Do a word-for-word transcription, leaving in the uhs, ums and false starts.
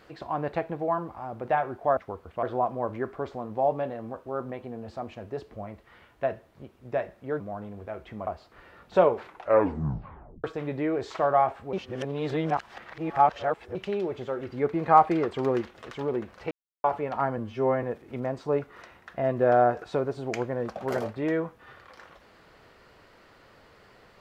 on the Technivorm, uh, but that requires workers. There's a lot more of your personal involvement, and we're, we're making an assumption at this point that that you're morning without too much fuss. So, first thing to do is start off with tea, which is our Ethiopian coffee. It's a really it's a really tasty coffee, and I'm enjoying it immensely. And uh, so this is what we're gonna we're gonna do.